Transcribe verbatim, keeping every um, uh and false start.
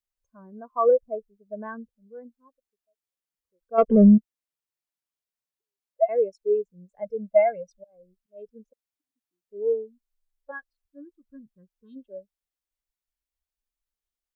time the hollow places of the mountain were inhabited by goblins. Various reasons, and in various ways, made him so easy to all, but the little princess dangerous.